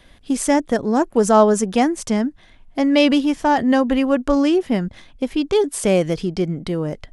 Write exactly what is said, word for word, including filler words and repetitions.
He said that luck was always against him, and maybe he thought nobody would believe him if he did say that he didn't do it.